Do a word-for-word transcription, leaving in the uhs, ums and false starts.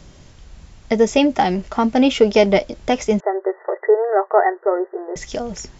At the same time, companies should get the tax incentives for training local employees in new skills.